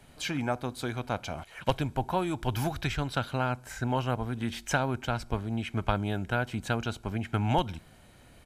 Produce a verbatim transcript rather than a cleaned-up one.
czyli na to, co ich otacza. O tym pokoju po dwóch tysiącach lat, można powiedzieć, cały czas powinniśmy pamiętać i cały czas powinniśmy modlić